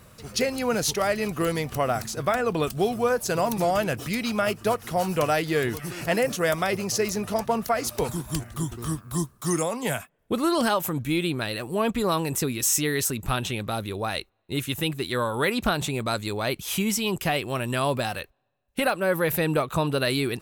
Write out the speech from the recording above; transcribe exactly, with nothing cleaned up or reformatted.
Genuine Australian grooming products available at Woolworths and online at beauty mate dot com dot a u. And enter our mating season comp on Facebook. Good on ya. With a little help from Beauty Mate, it won't be long until you're seriously punching above your weight. If you think that you're already punching above your weight, Hughesy and Kate want to know about it. Hit up nova f m dot com dot a u and